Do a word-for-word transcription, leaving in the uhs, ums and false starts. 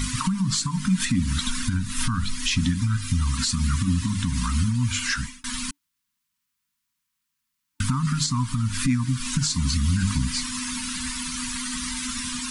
The queen was so confused that at first she did not notice another little door in the nursery. She found herself in a field of thistles and nettles.